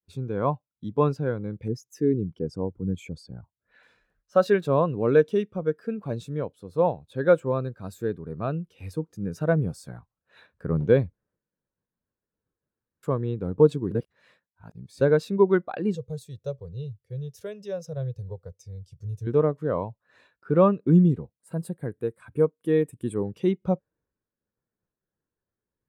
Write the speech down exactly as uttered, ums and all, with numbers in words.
신데요. 이번 사연은 베스트님께서 보내주셨어요. 사실 전 원래 케이팝에 큰 관심이 없어서 제가 좋아하는 가수의 노래만 계속 듣는 사람이었어요. 그런데 플랫폼이 넓어지고 있네. 제가 신곡을 빨리 접할 수 있다 보니 괜히 트렌디한 사람이 된 것 같은 기분이 들더라고요. 그런 의미로 산책할 때 가볍게 듣기 좋은 케이팝